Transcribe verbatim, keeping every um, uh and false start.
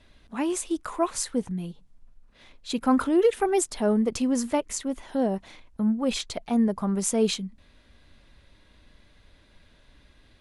Why is he cross with me? She concluded from his tone that he was vexed with her and wished to end the conversation.